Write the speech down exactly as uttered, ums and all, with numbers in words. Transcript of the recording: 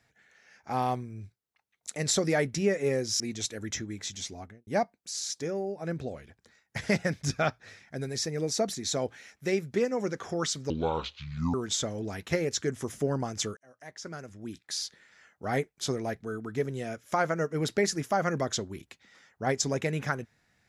Um, and so the idea is just every two weeks, you just log in. Yep. Still unemployed. And, uh, and then they send you a little subsidy. So they've been over the course of the last year or so, like, hey, it's good for four months or, or X amount of weeks. Right. So they're like, we're, we're giving you five hundred. It was basically five hundred bucks a week. Right. So like any kind of